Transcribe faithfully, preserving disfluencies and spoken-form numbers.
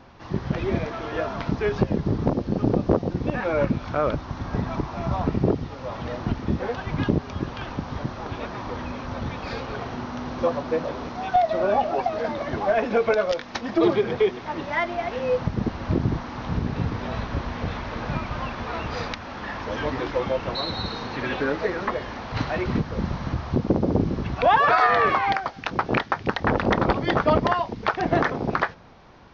Ah ouais. Il n'a pas l'air... Il tombe. Allez, allez, allez. C'est les pénalités, hein. Allez, Christophe. Ouais.